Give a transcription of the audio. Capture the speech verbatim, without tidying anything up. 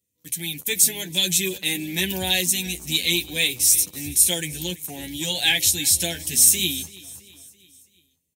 between fixing what bugs you and memorizing the eight wastes and starting to look for them, you'll actually start to see